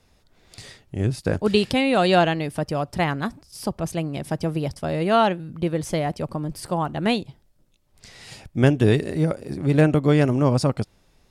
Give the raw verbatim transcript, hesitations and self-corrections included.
Just det. Och det kan ju jag göra nu för att jag har tränat så pass länge, för att jag vet vad jag gör. Det vill säga att jag kommer inte skada mig. Men du, jag vill ändå gå igenom några saker.